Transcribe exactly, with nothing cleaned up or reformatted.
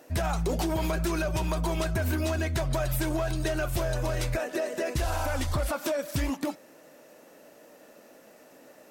Da, ukuomba tula woma goma tafi mwone kapatsi wande na fwe boy kadedega. Kalikosa fe fintu